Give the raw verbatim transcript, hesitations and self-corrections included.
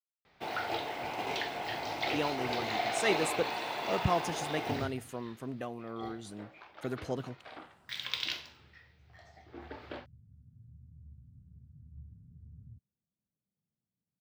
the only one who can say this, but other politicians making money from, from donors and for their political.